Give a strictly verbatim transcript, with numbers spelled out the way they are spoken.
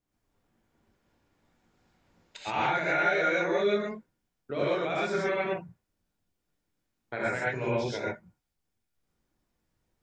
Ah, caray, a ver, Ródalo. Luego lo pasas, hermano. Perfecto, lo vamos a buscar.